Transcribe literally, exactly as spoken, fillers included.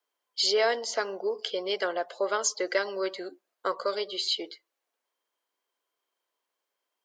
Jeon Sang-guk est né dans la province de Gangwon-do, en Corée du Sud.